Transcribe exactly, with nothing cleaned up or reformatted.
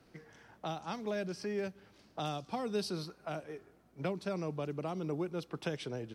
Uh, I'm glad to see you. Uh, part of this is, uh, don't tell nobody, but I'm in the Witness Protection Agency.